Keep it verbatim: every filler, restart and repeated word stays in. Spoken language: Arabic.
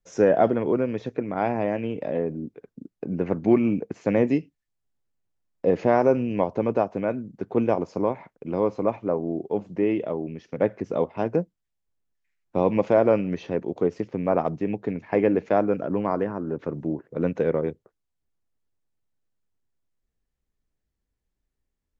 بس قبل ما اقول المشاكل معاها يعني ال- ليفربول السنه دي فعلا معتمده اعتماد كلي على صلاح، اللي هو صلاح لو اوف داي او مش مركز او حاجه فهم فعلا مش هيبقوا كويسين في الملعب. دي ممكن الحاجه اللي فعلا الوم عليها على ليفربول، ولا انت ايه رايك؟